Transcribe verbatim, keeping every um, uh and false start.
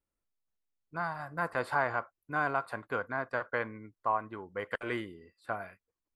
น่าน่าจะใช่ครับน่ารักฉันเกิดน่าจะเป็นตอนอยู่เบเกอรี่ใช่